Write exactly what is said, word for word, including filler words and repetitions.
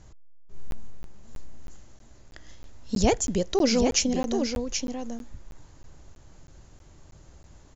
я тебе тоже я очень тебе рада тоже очень рада